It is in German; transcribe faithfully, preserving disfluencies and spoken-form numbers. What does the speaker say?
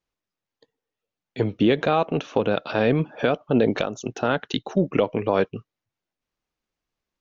Im Biergarten vor der Alm hört man den ganzen Tag die Kuhglocken läuten.